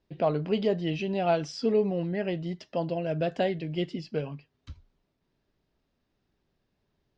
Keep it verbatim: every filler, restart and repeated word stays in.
par le brigadier général Solomon Meredith pendant la bataille de Gettysburg.